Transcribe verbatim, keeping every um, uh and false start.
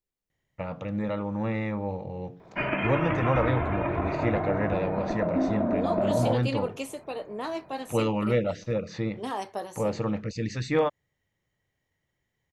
para aprender algo nuevo. O... Igualmente no la veo como que dejé la carrera de abogacía para siempre. En No, pero algún si no tiene por momento qué ser para... Nada es para puedo siempre. volver a hacer, sí. Nada es para Puedo hacer una siempre. especialización,